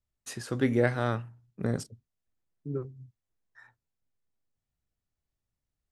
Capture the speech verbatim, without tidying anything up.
Se sobre guerra, né? Não.